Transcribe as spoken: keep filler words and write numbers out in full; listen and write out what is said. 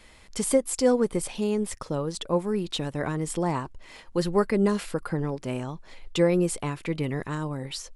To sit still with his hands closed over each other on his lap was work enough for Colonel Dale during his after-dinner hours.